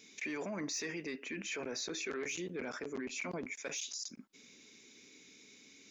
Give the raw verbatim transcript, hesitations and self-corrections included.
Suivront une série d'études sur la sociologie de la Révolution et du fascisme.